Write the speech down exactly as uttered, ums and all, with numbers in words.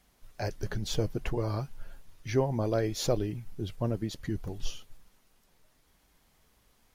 At the Conservatoire, Jean Marais Sully was one of his pupils.